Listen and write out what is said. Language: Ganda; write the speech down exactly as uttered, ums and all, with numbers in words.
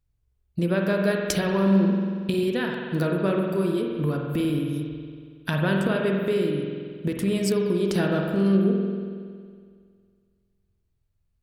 ne bagagatta wamu era nga luba lugoye lwa bbeeyi. Abantu ab'ebbeeyi be tuyinza okuyita abakungu